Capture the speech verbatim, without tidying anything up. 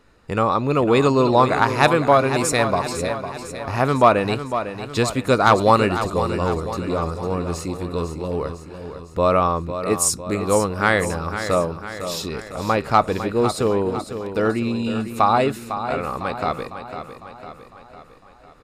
You know, I'm gonna you know, wait a little longer. I haven't bought any sandbox yet. I haven't bought any, just because I wanted it to go lower. To be honest, I wanted to see if it goes lower. But um, it's been going higher now, so shit. I might cop it if it goes to thirty-five. I don't know. I might cop it.